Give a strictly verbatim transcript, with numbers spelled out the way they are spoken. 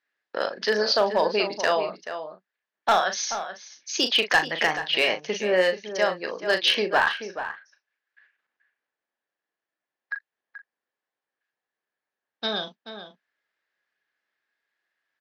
呃，就是生活会比较比较呃呃戏剧感的感觉，就是比较有乐趣吧。嗯嗯。